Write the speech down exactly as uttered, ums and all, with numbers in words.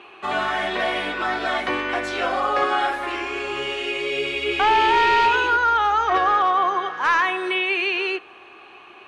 I lay my life at your feet. Oh, I need